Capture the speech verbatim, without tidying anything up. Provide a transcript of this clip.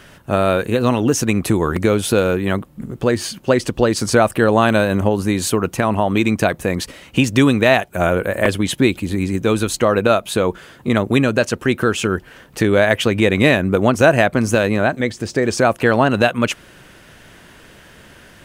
Uh, he goes on a listening tour. He goes, uh, you know, place place to place in South Carolina and holds these sort of town hall meeting type things. He's doing that uh, as we speak. He's, he's, those have started up. So, you know, we know that's a precursor to uh, actually getting in. But once that happens, uh, you know, that makes the state of South Carolina that much